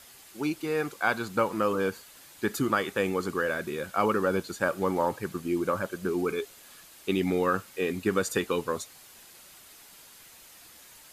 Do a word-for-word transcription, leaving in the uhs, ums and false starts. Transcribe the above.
weekend. I just don't know if the two night thing was a great idea. I would have rather just had one long pay per view. We don't have to deal with it anymore and give us TakeOver on.